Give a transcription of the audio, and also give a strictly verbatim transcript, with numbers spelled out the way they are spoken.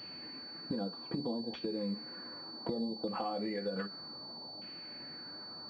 you know, people interested in getting some hobby or that are